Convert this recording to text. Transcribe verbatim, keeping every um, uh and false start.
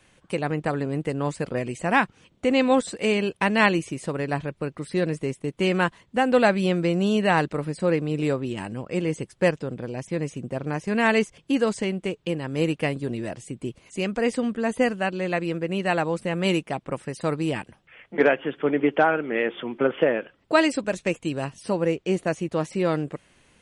que lamentablemente no se realizará. Tenemos el análisis sobre las repercusiones de este tema, dando la bienvenida al profesor Emilio Viano. Él es experto en relaciones internacionales y docente en American University. Siempre es un placer darle la bienvenida a La Voz de América, profesor Viano. Gracias por invitarme, es un placer. ¿Cuál es su perspectiva sobre esta situación?